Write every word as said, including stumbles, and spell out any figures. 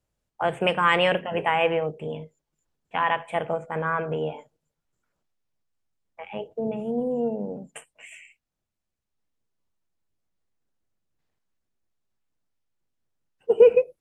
और उसमें कहानी और कविताएं भी होती हैं। चार अक्षर का उसका नाम भी है। है कि नहीं?